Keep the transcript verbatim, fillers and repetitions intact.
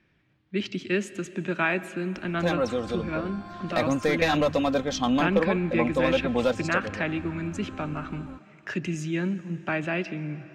Wichtig ist, dass wir bereit sind, einander zuzuhören und daraus zu lernen. Dann können wir gesellschaftliche Benachteiligungen sichtbar machen, kritisieren und beseitigen.